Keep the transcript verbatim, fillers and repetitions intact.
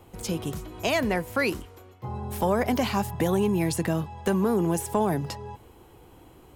taking, and they're free. Four and a half billion years ago, the moon was formed.